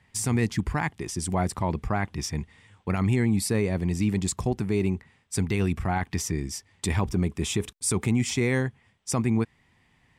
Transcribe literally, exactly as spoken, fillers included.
Something that you practice is why it's called a practice. And what I'm hearing you say, Evan, is even just cultivating some daily practices to help to make the shift. So can you share something with